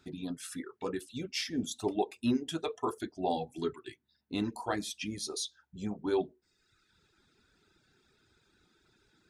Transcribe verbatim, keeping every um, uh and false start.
pity and fear. But if you choose to look into the perfect law of liberty in Christ Jesus, you will